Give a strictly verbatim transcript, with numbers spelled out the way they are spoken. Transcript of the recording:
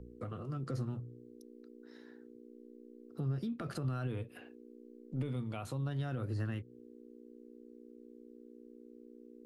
かな。なんかその、そのインパクトのある部分がそんなにあるわけじゃない